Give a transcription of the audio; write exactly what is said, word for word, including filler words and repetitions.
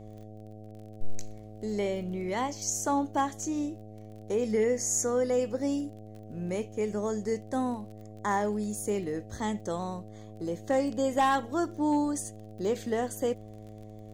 Les nuages sont partis et le soleil brille. Mais quel drôle de temps! Ah oui, c'est le printemps. Les feuilles des arbres poussent, les fleurs s'épanouissent.